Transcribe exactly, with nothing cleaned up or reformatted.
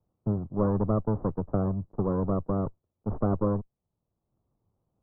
worried about this, like the time to worry about that, the stop worrying.